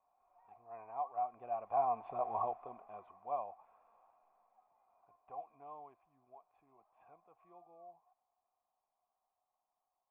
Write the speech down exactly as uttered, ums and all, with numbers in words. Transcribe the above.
They can run an out route and get out of bounds, so that will help them as well. I don't know if you want to attempt a field goal.